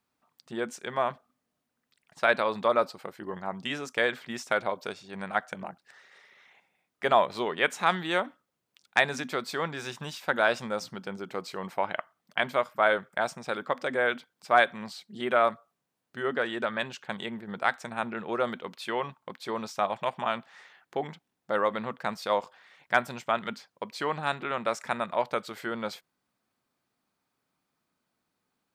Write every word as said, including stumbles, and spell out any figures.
die jetzt immer zweitausend Dollar zur Verfügung haben. Dieses Geld fließt halt hauptsächlich in den Aktienmarkt. Genau, so, jetzt haben wir eine Situation, die sich nicht vergleichen lässt mit den Situationen vorher. Einfach weil erstens Helikoptergeld, zweitens jeder Bürger, jeder Mensch kann irgendwie mit Aktien handeln oder mit Optionen. Option ist da auch nochmal ein Punkt. Bei Robinhood kannst du auch ganz entspannt mit Optionen handeln und das kann dann auch dazu führen, dass